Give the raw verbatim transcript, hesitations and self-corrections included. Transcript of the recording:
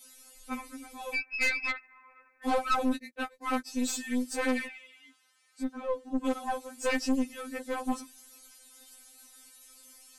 我们的话其实如在这个部分，我们在这里有点表达。